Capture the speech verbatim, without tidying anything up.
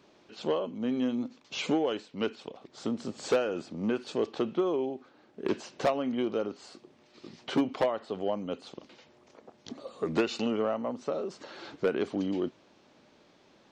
mitzvah, minyan shvuos mitzvah. Since it says mitzvah to do, it's telling you that it's two parts of one mitzvah. Additionally, the Rambam says that if we were